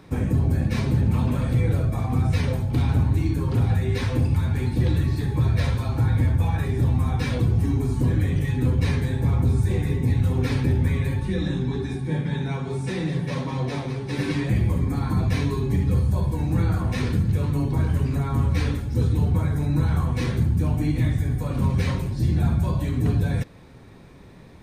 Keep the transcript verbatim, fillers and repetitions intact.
Don't be asking for no help. She not fucking with that.